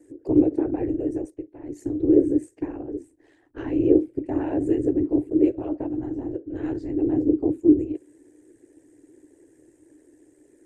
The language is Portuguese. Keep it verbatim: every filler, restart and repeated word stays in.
como eu trabalho em dois hospitais, são duas escalas. Aí eu ficava, às vezes eu me confundia, colocava na, na agenda, mas me confundia.